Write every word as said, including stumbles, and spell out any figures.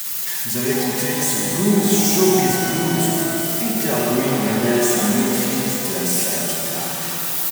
Vous avez écouté ce blues, showbiz blues, Peter Green, la version de la